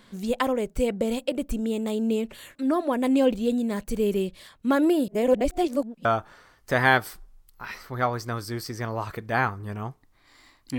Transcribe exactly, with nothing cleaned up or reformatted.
thiĩ arorete mbere ĩndĩ ti mĩena-inĩ. No mwana nĩoririe nyina atĩrĩrĩ, mami, uh, to have, we always know Zeus is going to lock it down, you know?